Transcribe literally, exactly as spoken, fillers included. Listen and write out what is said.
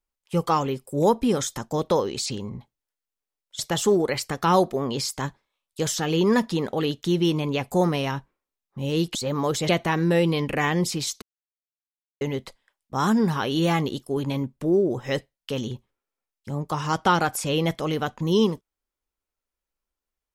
joka oli Kuopiosta kotoisin. Sitä suuresta kaupungista, jossa linnakin oli kivinen ja komea, ei semmoisen ja tämmöinen ränsistynyt vanha iänikuinen puuhökkeli, jonka hatarat seinät olivat niin